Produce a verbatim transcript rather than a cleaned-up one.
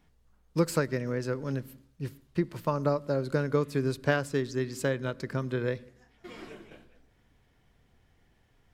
looks like anyways, that when if, if people found out that I was going to go through this passage, they decided not to come today.